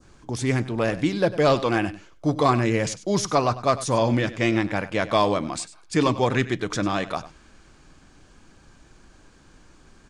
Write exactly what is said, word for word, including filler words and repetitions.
kun siihen tulee Ville Peltonen, kukaan ei edes uskalla katsoa omia kengänkärkiä kauemmas, silloin kun on ripityksen aika.